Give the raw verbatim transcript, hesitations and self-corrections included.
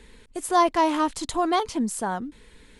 It's like I have to torment him some.